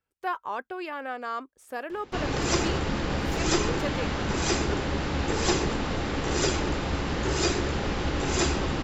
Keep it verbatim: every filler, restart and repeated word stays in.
मुक्त-आटोयानानां सरलोपलब्धिः मह्यं रोचते।